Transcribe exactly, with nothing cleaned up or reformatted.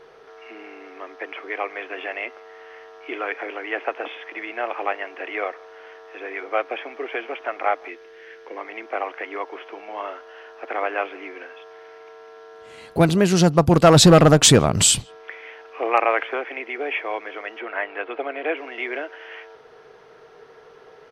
em penso que era el mes de gener, i l'havia estat escrivint a l'any anterior. És a dir, va, va ser un procés bastant ràpid, com a mínim per al que jo acostumo a, a treballar els llibres. Quants mesos et va portar la seva redacció, doncs? La redacció definitiva, això, més o menys un any. De tota manera, és un llibre